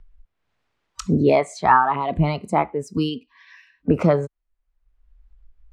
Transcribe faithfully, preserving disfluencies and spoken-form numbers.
Yes, child, I had a panic attack this week because